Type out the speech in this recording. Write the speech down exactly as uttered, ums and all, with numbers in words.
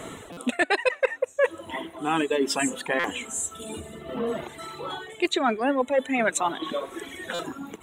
ninety days, same as cash. Get you one, Glenn. We'll pay payments on it.